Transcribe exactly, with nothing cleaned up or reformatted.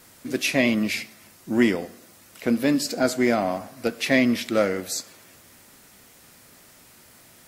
the change real, convinced as we are that changed loaves